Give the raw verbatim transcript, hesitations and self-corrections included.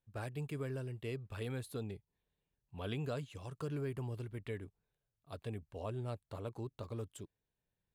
బ్యాటింగ్కి వెళ్లాలంటే భయమేస్తోంది. మలింగ యార్కర్లు వేయడం మొదలుపెట్టాడు, అతని బాల్ నా తలకు తగలొచ్చు.